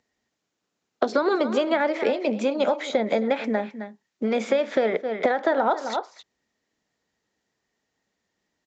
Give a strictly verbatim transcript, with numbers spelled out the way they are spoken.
أصل هُم مدّينّي عارف إيه، مدّينّي option إن إحنا نسافر تلاتة العصر